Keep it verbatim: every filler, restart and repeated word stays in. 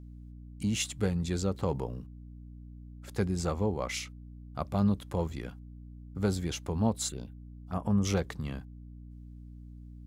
iść będzie za tobą. Wtedy zawołasz, a Pan odpowie, wezwiesz pomocy, a On rzeknie,